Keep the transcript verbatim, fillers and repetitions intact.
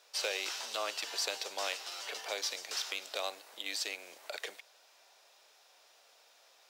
say ninety percent of my composing has been done using a computer.